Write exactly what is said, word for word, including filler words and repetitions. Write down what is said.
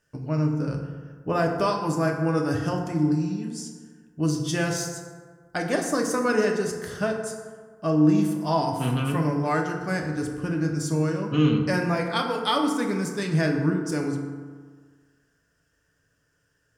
one of the, what I thought was like one of the healthy leaves was just, I guess like somebody had just cut a leaf off mm-hmm. from a larger plant and just put it in the soil. Mm. And like, I, I was thinking this thing had roots and was